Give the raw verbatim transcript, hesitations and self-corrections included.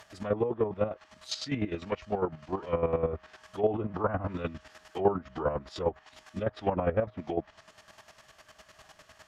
is my logo. That C is much more uh, golden brown than orange brown. So next one, I have some gold